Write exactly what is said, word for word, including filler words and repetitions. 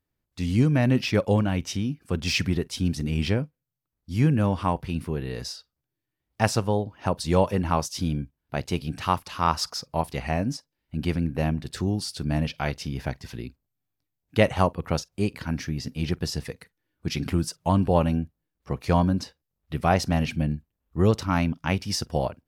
Do you manage your own I T for distributed teams in Asia? You know how painful it is. Asavol helps your in-house team by taking tough tasks off their hands and giving them the tools to manage I T effectively. Get help across eight countries in Asia Pacific, which includes onboarding, procurement, device management, real-time I T support,